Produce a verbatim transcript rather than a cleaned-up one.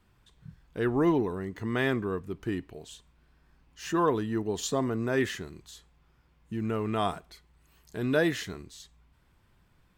a ruler and commander of the peoples. Surely you will summon nations you know not, and nations